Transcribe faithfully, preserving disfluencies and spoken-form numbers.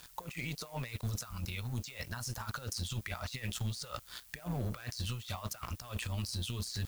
过去一周美股涨跌互见，纳斯达克指数表现出色，标普五百指数小涨，道琼指数持